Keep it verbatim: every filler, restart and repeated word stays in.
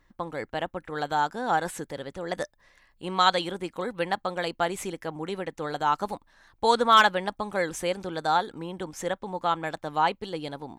விண்ணப்பங்கள் பெறப்பட்டுள்ளதாக அரசு தெரிவித்துள்ளது. இம்மாத இறுதிக்குள் விண்ணப்பங்களை பரிசீலிக்க முடிவெடுத்துள்ளதாகவும், போதுமான விண்ணப்பங்கள் சேர்ந்துள்ளதால் மீண்டும் சிறப்பு முகாம் நடத்த வாய்ப்பில்லை எனவும்